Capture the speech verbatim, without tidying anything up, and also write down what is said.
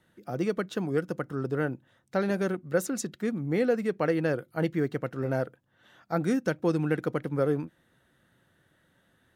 அதிகபட்சம் உயர்த்தப்பட்டுள்ளதுடன் தலைநகர் பிரசல்ஸிற்கு மேலதிக படையினர் அனுப்பி வைக்கப்பட்டுள்ளனர். அங்கு தற்போது முன்னெடுக்கப்பட்டு வரும்